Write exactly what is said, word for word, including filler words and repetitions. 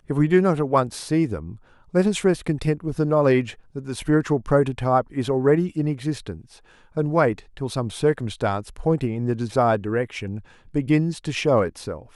If we do not at once see them, let us rest content with the knowledge that the spiritual prototype is already in existence, and wait till some circumstance pointing in the desired direction begins to show itself.